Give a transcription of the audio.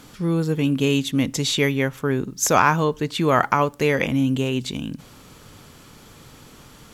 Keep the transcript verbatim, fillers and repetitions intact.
rules of engagement to share your fruit. So I hope that you are out there and engaging.